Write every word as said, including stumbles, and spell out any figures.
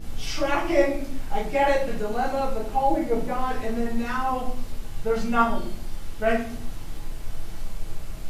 tracking, I get it, the dilemma of the calling of God, and then now there's nothing, right?